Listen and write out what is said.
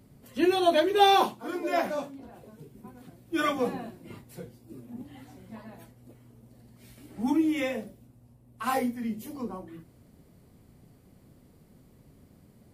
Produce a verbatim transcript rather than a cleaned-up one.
질러도 됩니다. 그런데 여러분, 우리의 아이들이 죽어가고